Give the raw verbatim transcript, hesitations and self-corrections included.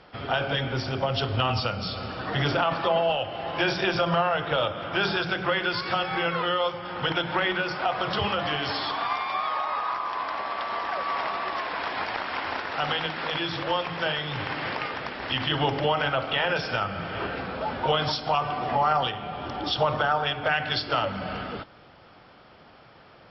I think this is a bunch of nonsense. Because after all, this is America. This is the greatest country on earth with the greatest opportunities. I mean, it, it is one thing if you were born in Afghanistan or in Swat Valley, Swat Valley in Pakistan.